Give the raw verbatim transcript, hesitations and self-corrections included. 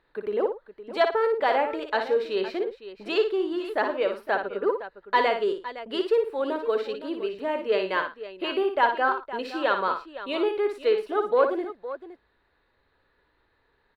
కుటిలో Japan karate association జేకేఈ సహ వ్యవస్థాపకుడు అలాగే గిచిన్ ఫునాకోషికి విద్యార్థి అయిన హిడేటాకా నిషియామా యునైటెడ్ స్టేట్స్ లో బోధన